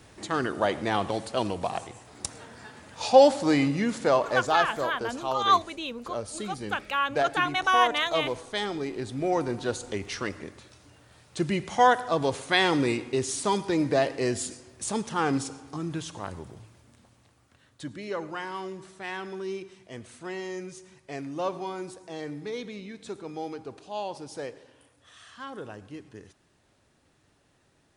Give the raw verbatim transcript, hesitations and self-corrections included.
Turn it right now. Don't tell nobody. Hopefully you felt as I felt this holiday uh, season that to be part of a family is more than just a trinket. To be part of a family is something that is sometimes undescribable. To be around family and friends and loved ones, and maybe you took a moment to pause and say, how did I get this?